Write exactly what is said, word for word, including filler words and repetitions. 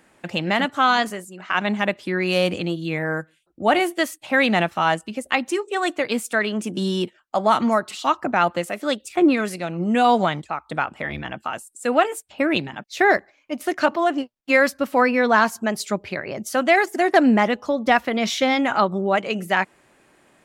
okay, menopause is you haven't had a period in a year. What is this perimenopause? Because I do feel like there is starting to be a lot more talk about this. I feel like ten years ago, no one talked about perimenopause. So what is perimenopause? Sure. It's a couple of years before your last menstrual period. So there's there's a medical definition of what exactly